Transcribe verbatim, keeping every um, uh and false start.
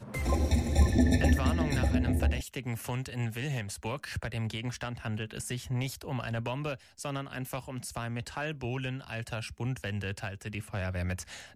Entwarnung nach einem verdächtigen Fund in Wilhelmsburg. Bei dem Gegenstand handelt es sich nicht um eine Bombe, sondern einfach um zwei Metallbohlen alter Spundwände, teilte die Feuerwehr mit.